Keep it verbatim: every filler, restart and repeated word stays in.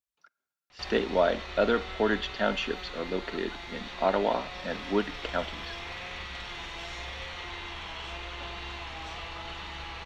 Statewide, other Portage Townships are located in Ottawa and Wood counties.